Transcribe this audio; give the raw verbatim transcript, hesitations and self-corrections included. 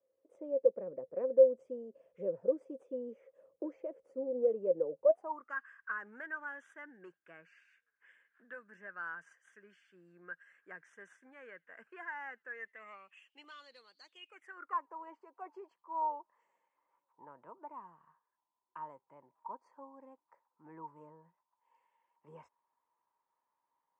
Je to pravda pravdoucí, že v Hrusicích u ševců měli jednou kocourka a jmenoval se Mikeš. Dobře vás slyším, jak se smějete. Je, to je toho. My máme doma taky kocourka, k tomu ještě kočičku. No dobrá, ale ten kocourek mluvil. Věřte.